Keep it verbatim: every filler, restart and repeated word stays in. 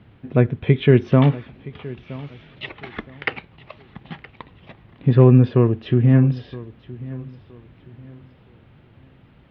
like the picture itself. Like the picture itself. He's holding the sword with two hands.